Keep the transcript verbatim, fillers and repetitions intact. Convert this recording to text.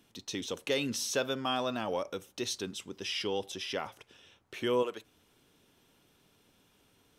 fifty-two. So I've gained seven mile an hour of distance with the shorter shaft, purely because